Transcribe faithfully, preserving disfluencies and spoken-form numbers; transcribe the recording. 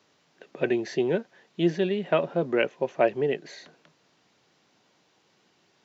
the budding singer easily held her breath for five minutes